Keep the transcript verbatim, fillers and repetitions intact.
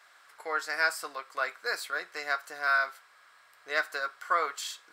of course, it has to look like this, right? They have to have, they have to approach